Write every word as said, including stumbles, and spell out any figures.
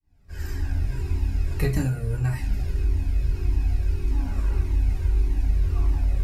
cái từ này